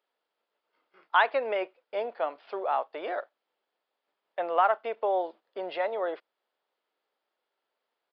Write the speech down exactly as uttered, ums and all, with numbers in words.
I can make income throughout the year. And a lot of people in January